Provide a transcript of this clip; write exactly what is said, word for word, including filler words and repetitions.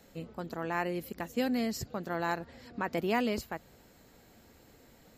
controlar edificaciones, controlar materiales.